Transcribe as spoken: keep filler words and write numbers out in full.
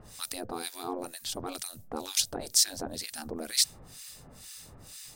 tietoa ei voi olla, niin sovelletaan tätä lausetta itseensä, niin siitähän tulee risti.